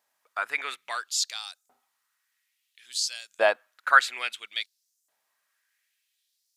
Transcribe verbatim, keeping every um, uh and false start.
I think it was Bart Scott, who said that Carson Wentz would make